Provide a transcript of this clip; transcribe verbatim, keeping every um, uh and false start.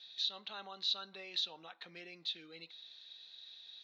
sometime on Sunday, so I'm not committing to any